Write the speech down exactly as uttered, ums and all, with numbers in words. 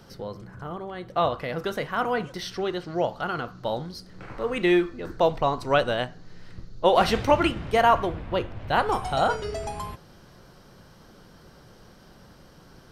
This wasn't. How do I... Oh, okay, I was going to say, how do I destroy this rock? I don't have bombs, but we do. You have bomb plants right there. Oh, I should probably get out the... Wait, that not her?